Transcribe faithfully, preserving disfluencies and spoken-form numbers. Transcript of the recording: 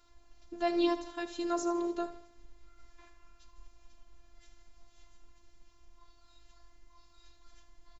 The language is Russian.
Да нет, Афина зануда.